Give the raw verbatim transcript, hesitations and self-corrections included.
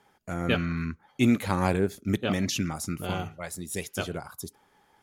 ähm, ja. in Cardiff mit ja. Menschenmassen von, ja. weiß nicht, sechzig ja. oder achtzig.